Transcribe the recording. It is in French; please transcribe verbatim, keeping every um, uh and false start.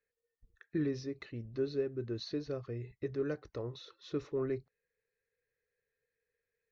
Les écrits d'Eusèbe de Césarée et de Lactance se font l'écho.